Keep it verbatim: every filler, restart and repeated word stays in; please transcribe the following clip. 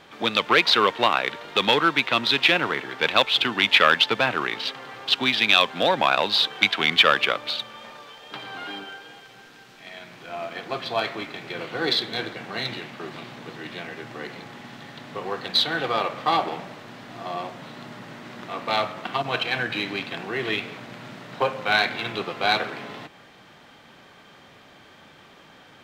When the brakes are applied, the motor becomes a generator that helps to recharge the batteries, squeezing out more miles between charge-ups. And uh, it looks like we can get a very significant range improvement with regenerative braking, but we're concerned about a problem uh, about how much energy we can really put back into the battery.